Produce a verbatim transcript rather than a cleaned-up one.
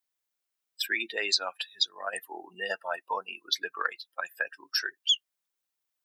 Three days after his arrival, nearby Bonny was liberated by federal troops.